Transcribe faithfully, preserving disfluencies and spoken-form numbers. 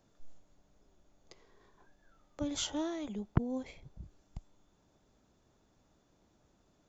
большая любовь